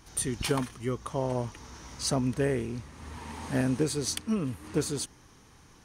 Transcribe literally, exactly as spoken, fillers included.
to jump your car someday. And this is this is